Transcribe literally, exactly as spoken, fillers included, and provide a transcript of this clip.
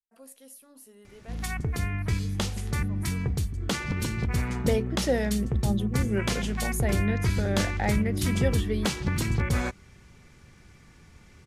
pose question, c'est des débats qui peuvent... Bah écoute, euh, enfin, du coup, je, je pense à une autre, euh, à une autre figure, je vais y...